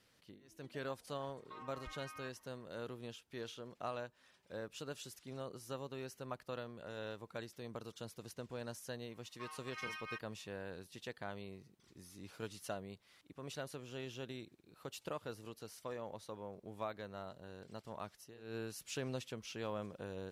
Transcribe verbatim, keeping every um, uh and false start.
Jestem kierowcą, bardzo często jestem również pieszym, ale przede wszystkim no, z zawodu jestem aktorem, wokalistą i bardzo często występuję na scenie i właściwie co wieczór spotykam się z dzieciakami, z ich rodzicami i pomyślałem sobie, że jeżeli choć trochę zwrócę swoją osobą uwagę na, na tą akcję, z przyjemnością przyjąłem